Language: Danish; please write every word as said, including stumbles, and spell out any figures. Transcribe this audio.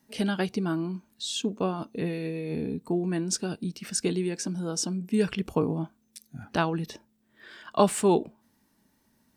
Jeg kender rigtig mange super øh, gode mennesker i de forskellige virksomheder, som virkelig prøver ja. dagligt at få